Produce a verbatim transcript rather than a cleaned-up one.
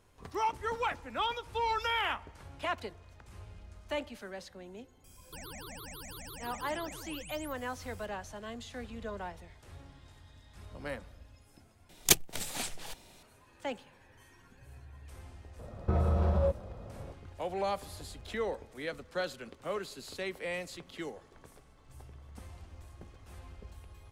Drop your weapon on the floor now! Captain, thank you for rescuing me. Now, I don't see anyone else here but us, and I'm sure you don't either. Oh, ma'am. Thank you. Oval Office is secure. We have the President. POTUS is safe and secure.